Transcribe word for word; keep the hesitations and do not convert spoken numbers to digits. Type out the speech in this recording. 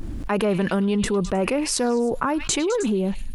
I gave an onion to a beggar, so I too am here.